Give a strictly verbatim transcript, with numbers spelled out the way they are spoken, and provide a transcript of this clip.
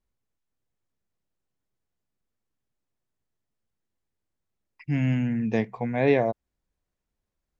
Mm, de comedia.